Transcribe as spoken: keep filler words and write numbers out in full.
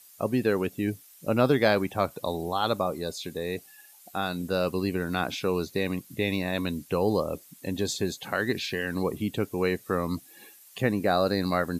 I'll be there with you. Another guy we talked a lot about yesterday on the Believe It or Not show was Danny, Danny Amendola and just his target share and what he took away from Kenny Golladay and Marvin